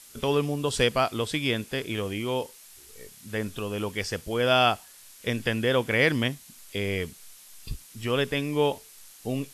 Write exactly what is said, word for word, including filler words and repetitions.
que todo el mundo sepa lo siguiente, y lo digo dentro de lo que se pueda entender o creerme. Eh, yo le tengo un